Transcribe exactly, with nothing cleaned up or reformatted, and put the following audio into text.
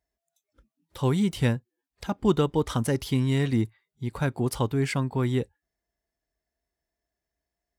头一天，他不得不躺在田野里一块谷草堆上过夜。